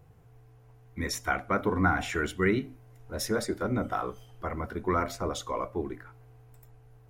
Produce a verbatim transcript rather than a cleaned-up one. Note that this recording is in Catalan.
Més tard va tornar a Shrewsbury, la seva ciutat natal, per matricular-se a l'escola pública.